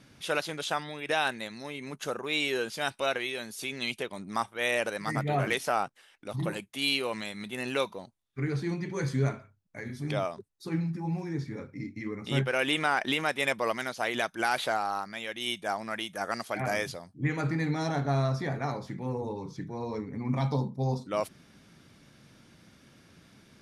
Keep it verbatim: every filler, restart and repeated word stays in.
yo la siento ya muy grande, muy, mucho ruido, encima después de haber vivido en Sydney, viste, con más verde, más Sí, claro. naturaleza, los Yo colectivos me, me tienen loco. Pero yo soy un tipo de ciudad. Ahí Soy un, Claro. soy un tipo muy de ciudad. Y, y Buenos Y Aires, pero Lima, Lima tiene por lo menos ahí la playa, media horita, una horita, acá no falta claro. eso. Lima tiene el mar acá así al lado. Si puedo, si puedo, en un rato puedo Los